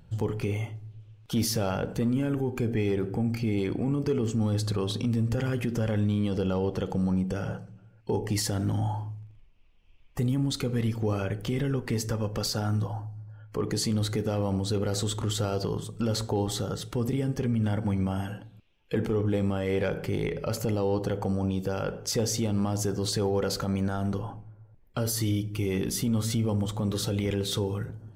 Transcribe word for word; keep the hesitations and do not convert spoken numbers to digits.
¿Por qué? Quizá tenía algo que ver con que uno de los nuestros intentara ayudar al niño de la otra comunidad, o quizá no. Teníamos que averiguar qué era lo que estaba pasando, porque si nos quedábamos de brazos cruzados, las cosas podrían terminar muy mal. El problema era que hasta la otra comunidad se hacían más de doce horas caminando, así que si nos íbamos cuando saliera el sol,